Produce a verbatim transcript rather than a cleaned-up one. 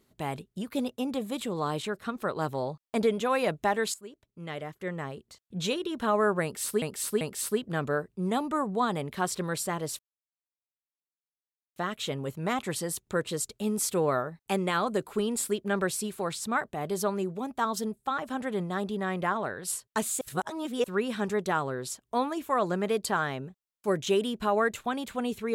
bed, you can individualize your comfort level and enjoy a better sleep night after night. J D Power ranks Sleep, ranks Sleep, ranks Sleep Number number one in customer satisfaction with mattresses purchased in-store. And now the Queen Sleep Number C four Smart Bed is only one thousand five hundred ninety-nine dollars, a three hundred dollars, only for a limited time. For J D Power twenty twenty-three